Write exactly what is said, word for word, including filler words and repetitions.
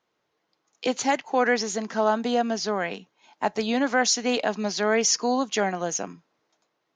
Its headquarters is in Columbia, Missouri, at the University of Missouri School of Journalism.